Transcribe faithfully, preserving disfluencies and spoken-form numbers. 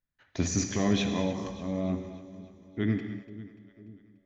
Das ist, glaube ich, auch äh, irgendwie